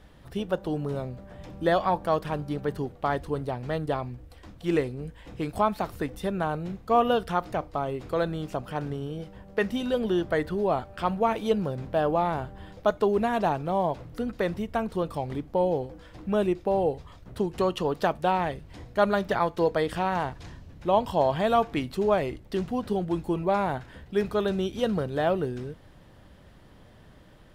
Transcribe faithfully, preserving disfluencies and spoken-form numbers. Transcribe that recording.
ที่ประตูเมืองแล้วเอาเกาทันยิงไปถูกปลายทวนอย่างแม่นยำกิเหลงเห็นความศักดิ์สิทธิ์เช่นนั้นก็เลิกทัพกลับไปกรณีสำคัญนี้เป็นที่เรื่องลือไปทั่วคำว่าเอี้ยนเหมินแปลว่าประตูหน้าด่านนอกซึ่งเป็นที่ตั้งทวนของลิปโป้เมื่อลิปโป้ถูกโจโฉจับได้กำลังจะเอาตัวไปฆ่าร้องขอให้เล่าปี่ช่วยจึงพูดทวงบุญคุณว่าลืมกรณีเอี้ยนเหมินแล้วหรือ